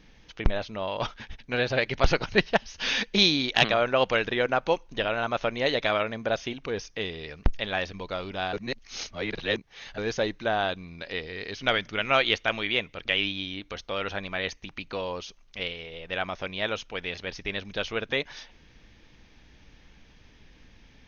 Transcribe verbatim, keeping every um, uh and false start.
Las primeras no, no se sabe qué pasó con ellas. Y acabaron mm. luego por el río Napo, llegaron a la Amazonía y acabaron en Brasil, pues eh, en la desembocadura. Entonces ahí plan eh, es una aventura, ¿no? Y está muy bien, porque hay pues todos los animales típicos eh, de la Amazonía, los puedes ver si tienes mucha suerte.